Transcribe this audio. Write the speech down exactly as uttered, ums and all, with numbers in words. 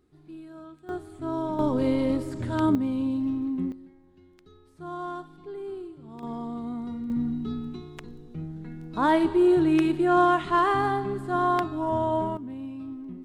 Feel the thaw is coming softly on. I believe your hands are warming